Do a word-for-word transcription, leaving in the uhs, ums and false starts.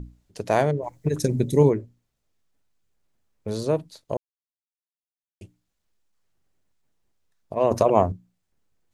تتعامل مع عملة البترول. بالظبط. اه طبعا.